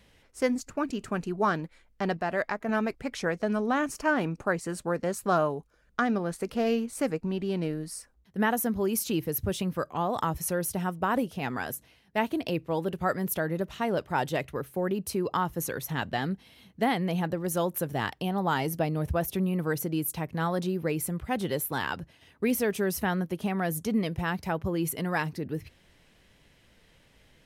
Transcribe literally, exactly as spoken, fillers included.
since twenty twenty-one and a better economic picture than the last time prices were this low. I'm Melissa Kay, Civic Media News. The Madison police chief is pushing for all officers to have body cameras. Back in April, the department started a pilot project where forty-two officers had them. Then they had the results of that analyzed by Northwestern University's Technology, Race, and Prejudice Lab. Researchers found that the cameras didn't impact how police interacted with people.